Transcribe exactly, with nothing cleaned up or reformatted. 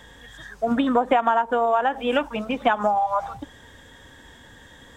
un bimbo si è ammalato all'asilo, quindi siamo tutti